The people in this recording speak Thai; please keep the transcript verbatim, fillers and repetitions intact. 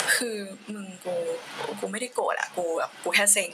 คือมึงกูกูไม่ได้โกรธอะกูแบบกูแค่เซ็ง